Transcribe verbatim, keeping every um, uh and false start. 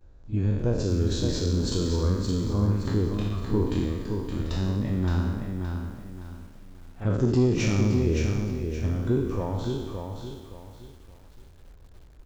You had better listen to Mister Lawrence and find good, a town and man. Have the dear child here, and a good cross.